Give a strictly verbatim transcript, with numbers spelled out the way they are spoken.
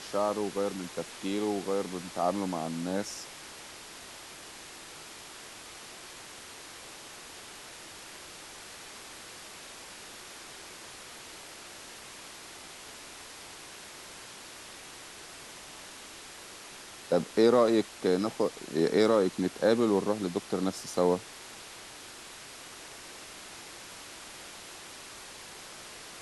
مشاعره وغير من تفكيره وغير من تعامله مع الناس. طب ايه رأيك ناخد ايه رأيك نتقابل ونروح لدكتور نفسي سوا؟